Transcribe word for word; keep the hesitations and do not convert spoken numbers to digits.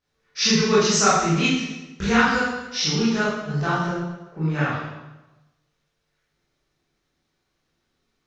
Și după ce s-a privit, pleacă și uită îndată cum era.